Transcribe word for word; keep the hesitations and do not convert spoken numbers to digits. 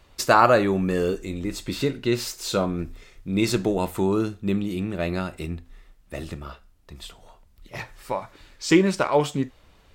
starter jo med en lidt speciel gæst, som Nissebo har fået, nemlig ingen ringere end Valdemar den Store. Ja, for seneste afsnit,